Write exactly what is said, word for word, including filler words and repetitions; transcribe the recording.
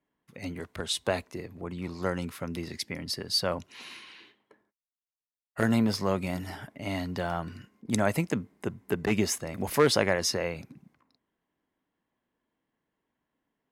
and your perspective? What are you learning from these experiences? So her name is Logan, and um, you know, I think the, the the biggest thing. Well, first I gotta say,